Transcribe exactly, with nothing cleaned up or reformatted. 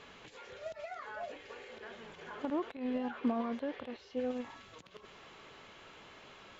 руки вверх молодой красивый